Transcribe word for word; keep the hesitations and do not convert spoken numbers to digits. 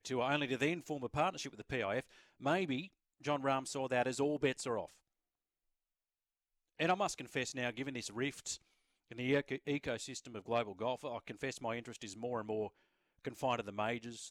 to only to then form a partnership with the P I F, maybe Jon Rahm saw that as all bets are off. And I must confess now, given this rift in the eco- ecosystem of global golf, I confess my interest is more and more confined to the majors.